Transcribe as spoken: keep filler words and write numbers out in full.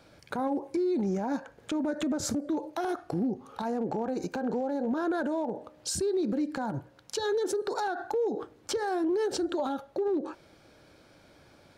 Kau ini ya, coba-coba sentuh aku. Ayam goreng, ikan goreng mana dong? Sini berikan. Jangan sentuh aku. Jangan sentuh aku.